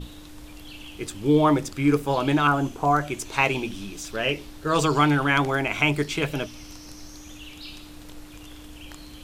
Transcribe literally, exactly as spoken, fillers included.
It's warm, it's beautiful. I'm in Island Park, it's Patty McGee's, right? Girls are running around wearing a handkerchief and a